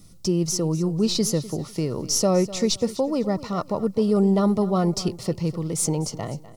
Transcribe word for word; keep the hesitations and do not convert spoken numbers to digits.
divs or your wishes are fulfilled. So, Trish, before we wrap up, what would be your number one tip for people listening today?